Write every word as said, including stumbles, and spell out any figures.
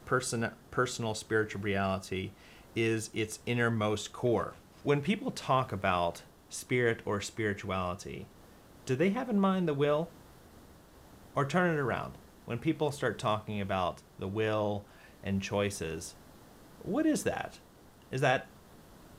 person, personal spiritual reality is its innermost core. When people talk about spirit or spirituality, do they have in mind the will? Or turn it around. When people start talking about the will and choices, what is that? Is that